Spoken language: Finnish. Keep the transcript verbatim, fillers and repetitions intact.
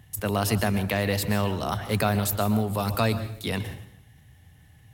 Sitä, minkä edes me ollaan, eikä ainoastaan muu, vaan kaikkien